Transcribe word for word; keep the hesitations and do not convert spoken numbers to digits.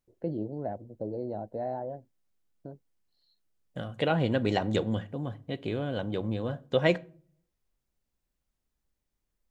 cái gì cũng làm từ bây giờ từ a i á. À, cái đó thì nó bị lạm dụng mà, đúng rồi, cái kiểu lạm dụng nhiều quá. Tôi thấy